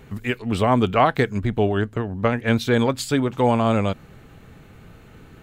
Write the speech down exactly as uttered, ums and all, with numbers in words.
it was on the docket and people were, were and saying, let's see what's going on in a